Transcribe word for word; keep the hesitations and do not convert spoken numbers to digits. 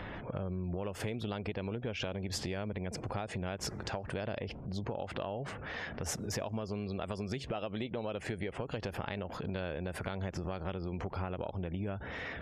ähm, Wall of Fame, so lange geht er im Olympiastadion, gibst du ja, mit den ganzen Pokalfinals taucht Werder echt super oft auf. Das ist ja auch mal so ein, so ein einfach so ein sichtbarer Beleg nochmal dafür, wie erfolgreich der Verein auch in der, in der Vergangenheit so war, gerade so im Pokal, aber auch in der Liga.